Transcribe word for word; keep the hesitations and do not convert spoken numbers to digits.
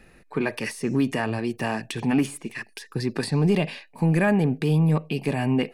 quella che è seguita alla vita giornalistica, se così possiamo dire, con grande impegno e grande